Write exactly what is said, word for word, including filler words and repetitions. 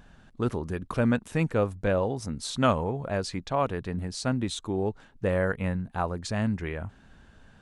Little did Clement think of bells and snow as he taught it in his Sunday school there in Alexandria.